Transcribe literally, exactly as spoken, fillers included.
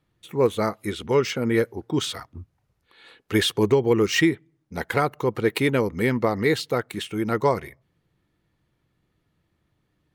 za izboljšanje okusa. Prispodobo luči na kratko prekine omemba mesta, ki stoji na gori.